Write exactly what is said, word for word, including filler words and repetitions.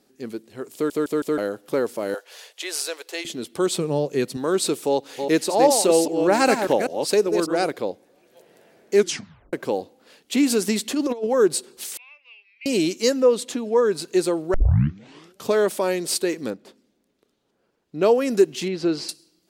Third, third, third, third clarifier. Jesus' invitation is personal, it's merciful, it's also radical. Say the word radical. It's radical. Jesus, these two little words, follow me, in those two words is a clarifying statement. Knowing that Jesus